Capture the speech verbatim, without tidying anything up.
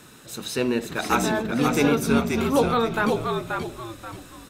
Совсем не е така. Аз им казвам.